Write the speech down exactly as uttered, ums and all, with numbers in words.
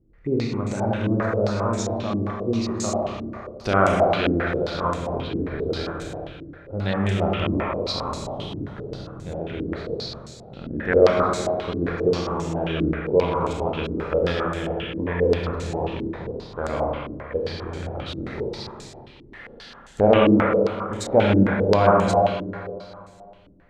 Täällä hän ei millään tavalla saanut ja Täällä on yksi käännyt vaimasta